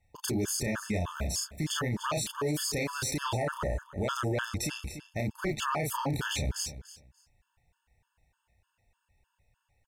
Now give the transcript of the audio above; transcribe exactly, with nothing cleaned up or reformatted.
with Sam Youngs, featuring best-selling stainless steel hardware, weather-ready teeth, and quick-dry foam cushions.